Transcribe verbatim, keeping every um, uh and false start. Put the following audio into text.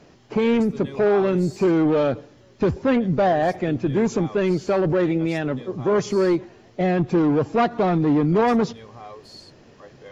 came to Poland to, uh, to think back and to do some things celebrating the anniversary and to reflect on the enormous